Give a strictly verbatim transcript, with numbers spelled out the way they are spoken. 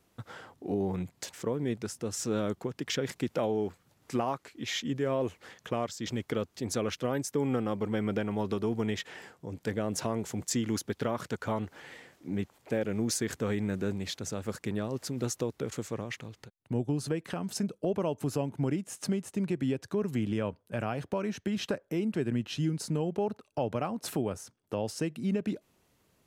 Und ich freue mich, dass das eine gute Geschichte gibt. Auch die Lage ist ideal. Klar, es ist nicht gerade in Salastreinstunnen, aber wenn man dann einmal dort oben ist und den ganzen Hang vom Ziel aus betrachten kann, mit dieser Aussicht da hinten, dann ist das einfach genial, um das dort zu veranstalten. Die Moguls-Wettkämpfe sind oberhalb von Sankt Moritz, mitten im Gebiet Gorviglia. Erreichbar ist die Piste entweder mit Ski und Snowboard, aber auch zu Fuß. Das sei ihnen bei